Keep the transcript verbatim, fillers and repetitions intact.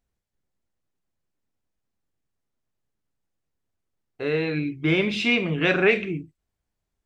ال- بيمشي من غير رجل.